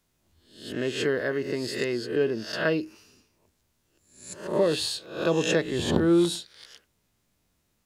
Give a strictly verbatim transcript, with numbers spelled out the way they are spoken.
Make sure everything stays good and tight. Of course, double check your screws.